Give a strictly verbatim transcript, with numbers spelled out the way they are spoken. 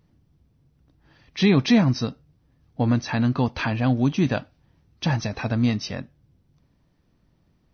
只有这样子，我们才能够坦然无惧的站在他的面前。